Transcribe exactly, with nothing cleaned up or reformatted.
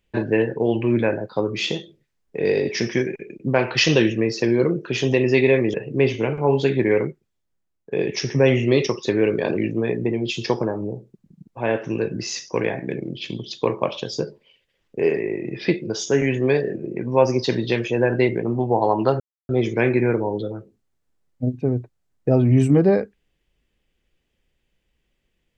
de olduğuyla alakalı bir şey. E, çünkü ben kışın da yüzmeyi seviyorum. Kışın denize giremeyince mecburen havuza giriyorum. E, çünkü ben yüzmeyi çok seviyorum yani. Yüzme benim için çok önemli. Hayatımda bir spor yani benim için bu spor parçası. E, fitness'la yüzme vazgeçebileceğim şeyler değil benim. Bu bağlamda mecburen giriyorum havuza ben. Evet, evet. Ya yüzmede